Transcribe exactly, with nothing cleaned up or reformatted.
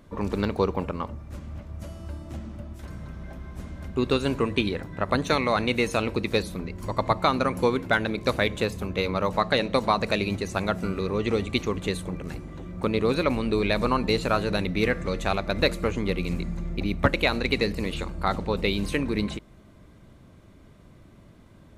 ఉంటుందని కోరుకుంటున్నాం. Two thousand twenty year ప్రపంచంలో అన్ని దేశాలను కుదిపేస్తుంది. ఒక పక్క అందరం కోవిడ్ పాండమిక్తో ఫైట్ చేస్తుంటే మరో పక్క ఎంతో బాధ కలిగించే సంఘటనలు రోజు రోజుకి చోటు చేసుకుంటున్నాయి. కొన్ని రోజుల ముందు లెబనాన్ దేశ రాజధాని బీరట్లో చాలా పెద్ద ఎక్స్ప్లోషన్ జరిగింది. ఇది ఇప్పటికే అందరికీ తెలిసిన విషయం. కాకపోతే ఇన్సిడెంట్ గురించి